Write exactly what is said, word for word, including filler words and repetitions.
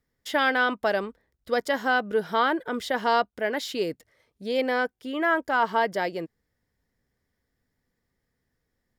वर्षाणां परं, त्वचः बृहान् अंशः प्रणश्येत्, येन किणाङ्काः जायन्ते।